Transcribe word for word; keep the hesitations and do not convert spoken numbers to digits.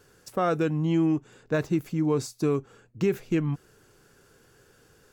His father knew that if he was to give him